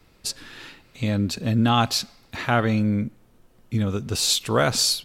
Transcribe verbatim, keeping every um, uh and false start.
and and not having, you know, the, the stress